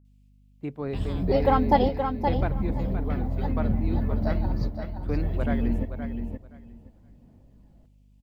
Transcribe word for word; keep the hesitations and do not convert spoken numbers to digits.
tipo de gente de partidos urbanos, sí, partidos importantes, suelen jugar agresivo.